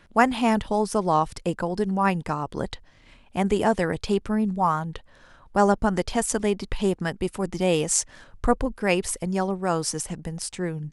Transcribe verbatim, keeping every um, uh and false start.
One hand holds aloft a golden wine goblet, and the other a tapering wand, while upon the tessellated pavement before the dais purple grapes and yellow roses have been strewn.